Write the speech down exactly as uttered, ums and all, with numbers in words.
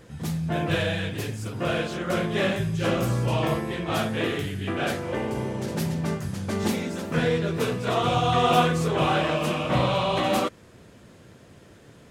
And then it's a pleasure again, just walking my baby back home. She's afraid of the dark, so I